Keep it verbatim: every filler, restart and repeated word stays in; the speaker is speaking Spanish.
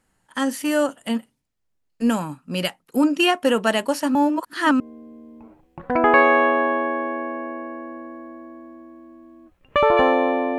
Han sido, en- no, mira, un día, pero para cosas muy jamás.